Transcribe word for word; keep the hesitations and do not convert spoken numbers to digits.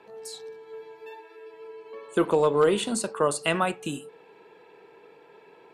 through collaborations across M I T,